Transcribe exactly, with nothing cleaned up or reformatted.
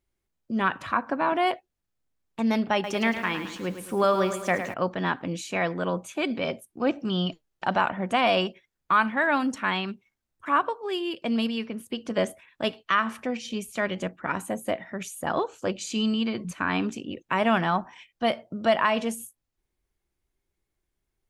not talk about it. And then by dinner time, she would slowly start to open up and share little tidbits with me about her day on her own time, probably, and maybe you can speak to this, like after she started to process it herself, like she needed time to eat, I don't know, but, but I just,